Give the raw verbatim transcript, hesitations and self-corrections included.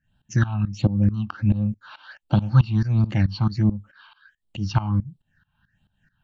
这样久了你可能反馈其实这种感受就比较